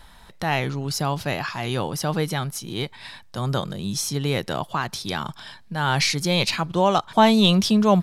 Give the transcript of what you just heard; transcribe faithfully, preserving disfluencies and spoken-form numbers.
代入消费还有消费降级等等的一系列的话题啊。那时间也差不多了，欢迎听众